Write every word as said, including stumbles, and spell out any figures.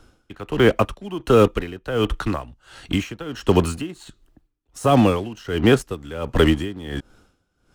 которые откуда-то прилетают к нам и считают, что вот здесь самое лучшее место для проведения